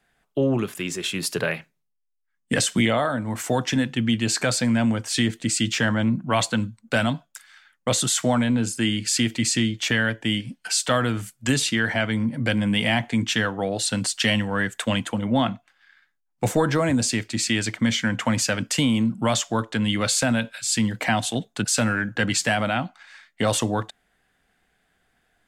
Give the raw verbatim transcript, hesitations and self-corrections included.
all of these issues today. Yes, we are, and we're fortunate to be discussing them with C F T C Chairman Rostin Behnam. Russ was sworn in as the C F T C chair at the start of this year, having been in the acting chair role since January of twenty twenty-one. Before joining the C F T C as a commissioner in twenty seventeen, Russ worked in the U S Senate as senior counsel to Senator Debbie Stabenow. He also worked